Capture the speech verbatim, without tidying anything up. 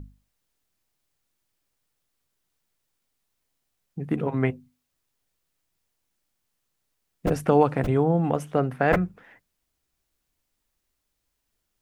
يا دين امي. يا اسطى هو كان يوم اصلا، فاهم؟